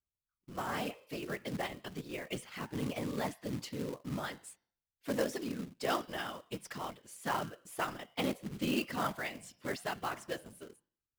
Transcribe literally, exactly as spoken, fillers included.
My favorite event of the year is happening in less than two months. For those of you who don't know, it's called Sub Summit, and it's the conference for sub box businesses.